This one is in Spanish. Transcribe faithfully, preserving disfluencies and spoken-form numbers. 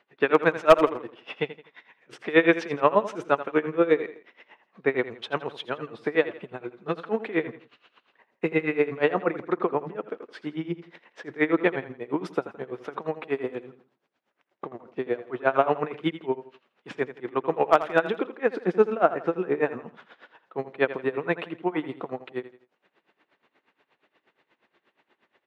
quiero pensarlo, porque es que si no, se están perdiendo de, de mucha emoción, no sé, al final, no es como que eh, me vaya a morir por Colombia, pero sí, sí te digo que me, me gusta, me gusta como que, como que apoyar a un equipo y sentirlo como, al final yo creo que eso, esa, es la, esa es la idea, ¿no? Como que apoyar a un equipo y como que